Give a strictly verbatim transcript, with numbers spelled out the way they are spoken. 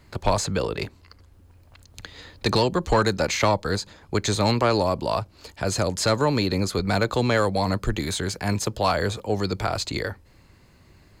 the possibility. The Globe reported that Shoppers, which is owned by Loblaw, has held several meetings with medical marijuana producers and suppliers over the past year.